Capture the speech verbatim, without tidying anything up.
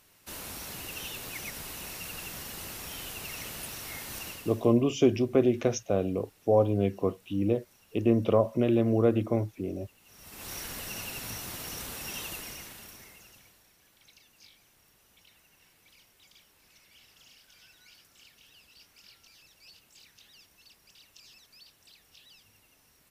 Lo condusse giù per il castello, fuori nel cortile, ed entrò nelle mura di confine.